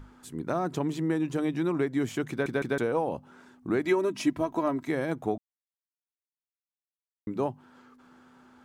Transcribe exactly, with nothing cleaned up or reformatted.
점심 메뉴 정해주는 라디오쇼 기다, 기다, 기다려요. 라디오는 쥐팍과 함께 곡도